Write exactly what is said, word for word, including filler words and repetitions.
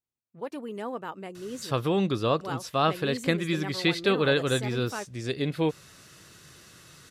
Verwirrung gesorgt. Und zwar, vielleicht kennt ihr diese Geschichte oder, oder dieses, diese Info.